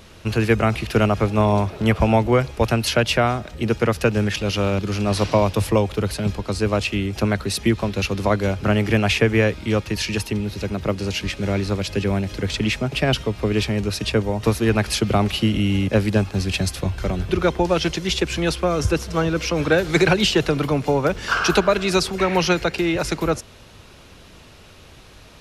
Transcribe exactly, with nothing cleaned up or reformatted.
Te dwie bramki, które na pewno nie pomogły. Potem trzecia i dopiero wtedy myślę, że drużyna złapała to flow, które chcemy pokazywać i tą jakość z piłką, też odwagę, branie gry na siebie i od tej trzydziestej minuty tak naprawdę zaczęliśmy realizować te działania, które chcieliśmy. Ciężko powiedzieć o niedosycie, bo to jednak trzy bramki i ewidentne zwycięstwo Korony. Druga połowa rzeczywiście przyniosła zdecydowanie lepszą grę. Wygraliście tę drugą połowę. Czy to bardziej zasługa może takiej asekuracji?